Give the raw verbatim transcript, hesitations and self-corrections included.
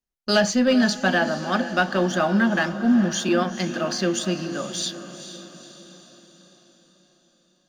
La seva inesperada mort va causar una gran commoció entre els seus seguidors.